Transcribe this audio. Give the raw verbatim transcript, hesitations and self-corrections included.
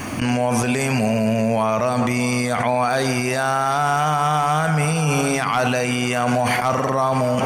مظلم وربيع أيامي علي محرم